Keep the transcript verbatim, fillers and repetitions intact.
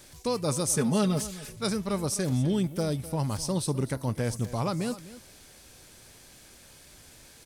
todas as semanas, trazendo para você muita informação sobre o que acontece no parlamento.